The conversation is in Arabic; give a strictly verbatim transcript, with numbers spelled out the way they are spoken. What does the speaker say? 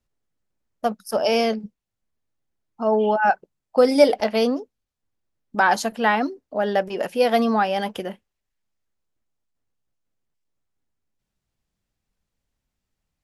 طب سؤال، هو كل الأغاني بقى شكل عام ولا بيبقى فيه أغاني معينة كده؟